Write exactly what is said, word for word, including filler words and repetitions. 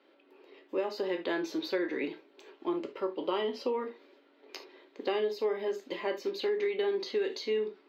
We also have done some surgery on the purple dinosaur. The dinosaur has had some surgery done to it too.